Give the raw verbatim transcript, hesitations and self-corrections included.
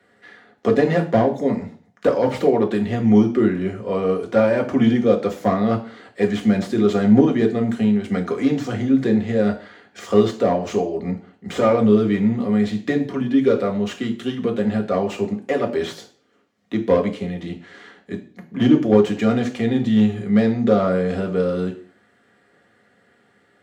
På den her baggrund, der opstår der den her modbølge, og der er politikere, der fanger, at hvis man stiller sig imod Vietnamkrigen, hvis man går ind for hele den her fredsdagsorden, så er der noget at vinde. Og man kan sige, at den politiker, der måske griber den her dagsorden allerbedst, det er Bobby Kennedy. Et lillebror til John F. Kennedy, manden, der havde været